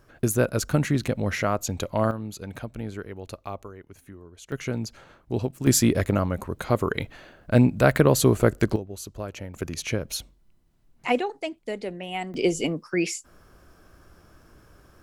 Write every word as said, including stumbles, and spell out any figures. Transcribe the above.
is that as countries get more shots into arms and companies are able to operate with fewer restrictions, we'll hopefully see economic recovery. And that could also affect the global supply chain for these chips. I don't think the demand is increased